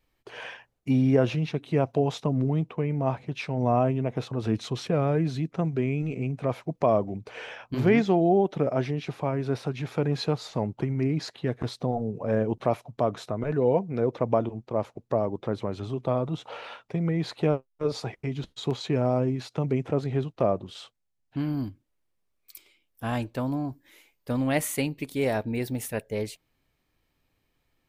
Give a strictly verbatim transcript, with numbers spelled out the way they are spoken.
E a gente aqui aposta muito em marketing online, na questão das redes sociais e também em tráfego pago. Vez Uhum. ou outra, a gente faz essa diferenciação. Tem mês que a questão, é, o tráfego pago está melhor, né? O trabalho no tráfego pago traz mais resultados. Tem mês que as redes sociais também trazem resultados. Hum. Ah, então não, então não é sempre que é a mesma estratégia